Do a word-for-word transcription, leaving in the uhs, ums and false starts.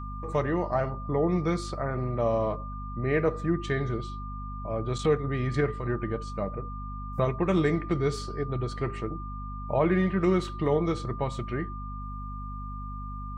for you. I've cloned this and uh, made a few changes uh, just so it will be easier for you to get started. So I'll put a link to this in the description. All you need to do is clone this repository